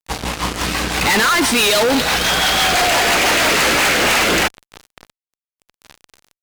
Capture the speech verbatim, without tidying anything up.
And I feel